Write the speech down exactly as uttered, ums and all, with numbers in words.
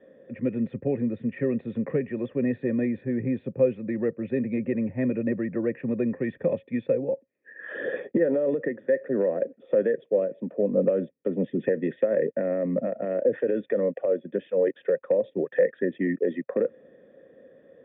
In supporting this insurance is incredulous when S M Es who he's supposedly representing are getting hammered in every direction with increased cost. You say what? Yeah, no, look, exactly right. So that's why it's important that those businesses have their say. Um, uh, if it is going to impose additional extra cost or tax, as you as you put it,